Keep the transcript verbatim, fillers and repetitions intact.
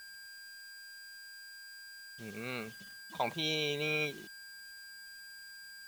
อืมของพี่นี่